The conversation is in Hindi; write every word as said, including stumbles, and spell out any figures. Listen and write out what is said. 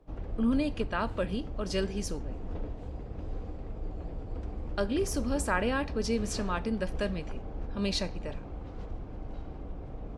उन्होंने एक किताब पढ़ी और जल्द ही सो गए। अगली सुबह साढ़े आठ बजे मिस्टर मार्टिन दफ्तर में थे, हमेशा की तरह।